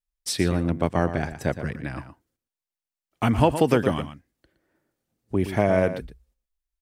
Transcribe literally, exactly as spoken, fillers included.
ceiling above our bathtub right now. I'm hopeful they're gone. We've had